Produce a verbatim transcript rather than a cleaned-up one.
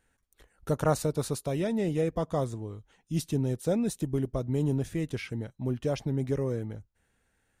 Как раз это состояние я и показываю: истинные ценности были подменены фетишами, мультяшными героями.